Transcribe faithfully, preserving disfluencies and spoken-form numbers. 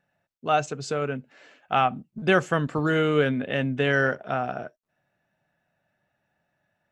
last episode, and um, they're from Peru, and and they're uh,